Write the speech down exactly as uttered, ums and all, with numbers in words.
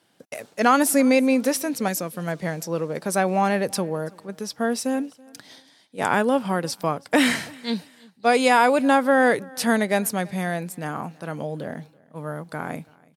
it honestly made me distance myself from my parents a little bit because I wanted it to work with this person. Yeah, I love hard as fuck. But yeah, I would never turn against my parents now that I'm older over a guy.